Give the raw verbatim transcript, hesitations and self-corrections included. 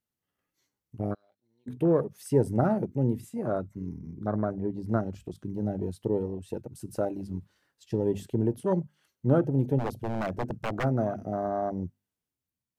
А, никто все знают, ну, не все, а, м, нормальные люди знают, что Скандинавия строила у себя там социализм с человеческим лицом, но этого никто не воспринимает. Это поганая, ам